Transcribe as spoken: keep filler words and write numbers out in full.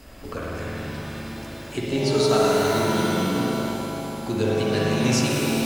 करते हैं। इतनी सौ साल कुदरती नदी सी